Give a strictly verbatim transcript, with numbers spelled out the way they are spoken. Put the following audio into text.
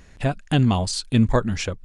Cat and Mouse in Partnership.